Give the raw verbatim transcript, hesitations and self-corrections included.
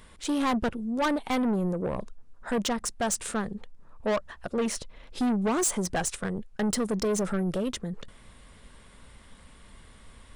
She had but one enemy in the world, her Jack's best friend, or at least he was his best friend until the days of her engagement.